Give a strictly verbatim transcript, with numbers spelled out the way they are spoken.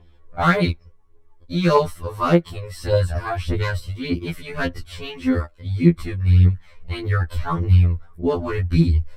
Alright, Eolf Viking says, hashtag Ask T G, if you had to change your YouTube name and your account name, what would it be?